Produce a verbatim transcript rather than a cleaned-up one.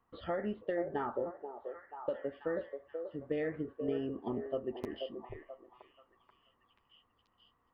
Hardy's third novel, but the first to bear his name on publication.